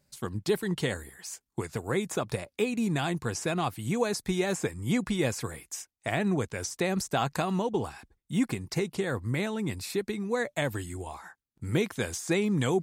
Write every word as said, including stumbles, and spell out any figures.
from different carriers, with rates up to eighty-nine percent off U S P S and U P S rates. And with the Stamps dot com mobile app, you can take care of mailing and shipping wherever you are. Make the same no